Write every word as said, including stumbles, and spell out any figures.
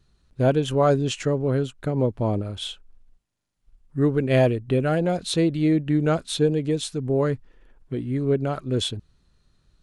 That is why this trouble has come upon us." Reuben added, "Did I not say to you, 'Do not sin against the boy'?" But you would not listen."